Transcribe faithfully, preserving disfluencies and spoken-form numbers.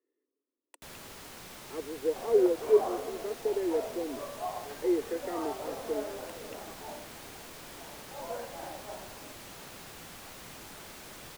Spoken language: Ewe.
Avuvɔ awɔ toɖiɖi va se ɖe ʋetrɔme eye xexea me sesẽ.